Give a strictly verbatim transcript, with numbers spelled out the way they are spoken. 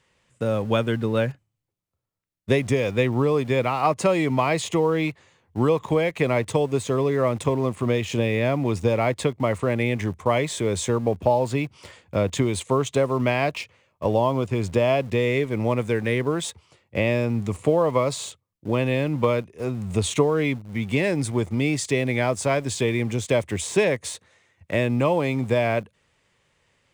the weather delay. They did. They really did. I'll tell you my story real quick, and I told this earlier on Total Information A M, was that I took my friend Andrew Price, who has cerebral palsy, uh, to his first ever match, along with his dad, Dave, and one of their neighbors. And the four of us went in, but uh, the story begins with me standing outside the stadium just after six and knowing that